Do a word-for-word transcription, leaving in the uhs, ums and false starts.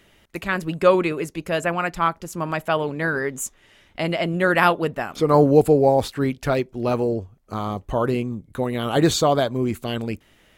the cons we go to is because I want to talk to some of my fellow nerds and, and nerd out with them. So no Wolf of Wall Street type level uh, partying going on. I just saw that movie finally.